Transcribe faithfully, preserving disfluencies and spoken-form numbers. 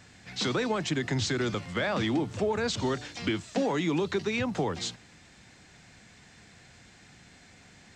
So they want you to consider the value of Ford Escort before you look at the imports.